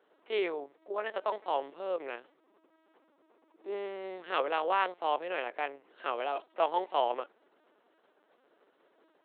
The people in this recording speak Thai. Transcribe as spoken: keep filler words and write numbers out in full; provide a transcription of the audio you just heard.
จิ๋วกูว่าน่าจะต้องซ้อมเพิ่มนะอืมหาเวลาว่างซ้อมให้หน่อยละกันหาเวลาจองห้องซ้อมอ่ะ